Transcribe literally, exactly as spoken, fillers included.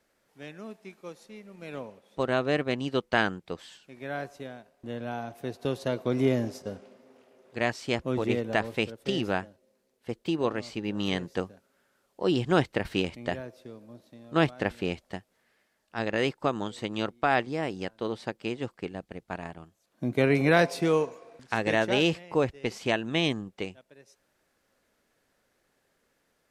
por haber venido tantos. Gracias por esta festiva, festivo recibimiento. Hoy es nuestra fiesta, nuestra fiesta. Agradezco a Monseñor Paglia y a todos aquellos que la prepararon. Agradezco especialmente